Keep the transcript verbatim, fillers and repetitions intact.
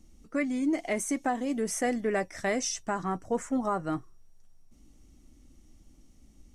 Colline est séparée de celle de la Crèche par un profond ravin.